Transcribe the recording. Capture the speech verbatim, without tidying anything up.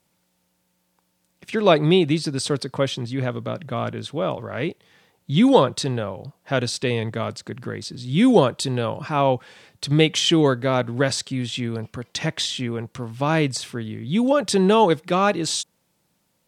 If you're like me, these are the sorts of questions you have about God as well, right? You want to know how to stay in God's good graces. You want to know how to make sure God rescues you and protects you and provides for you. You want to know if God is